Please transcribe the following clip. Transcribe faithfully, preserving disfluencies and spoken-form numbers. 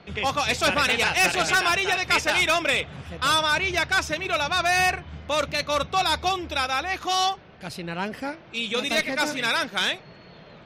Ojo, eso es amarilla, eso es amarilla de Casemiro, hombre. Amarilla Casemiro la va a ver porque cortó la contra de Alejo. Casi naranja. Y yo diría que casi naranja, ¿eh?